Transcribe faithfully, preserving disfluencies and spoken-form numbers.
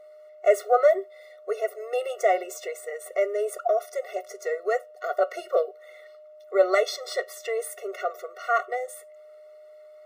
As women, we have many daily stresses, and these often have to do with other people. Relationship stress can come from partners,